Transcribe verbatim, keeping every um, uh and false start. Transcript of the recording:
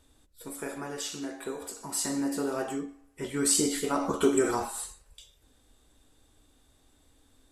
Son frère Malachi McCourt, ancien animateur de radio, est lui aussi écrivain autobiographe.